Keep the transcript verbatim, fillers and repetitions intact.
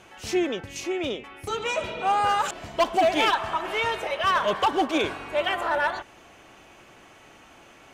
취미, 취미. 수비? 어. 떡볶이. 제가, 강지윤 제가. 어, 떡볶이. 제가 잘하는.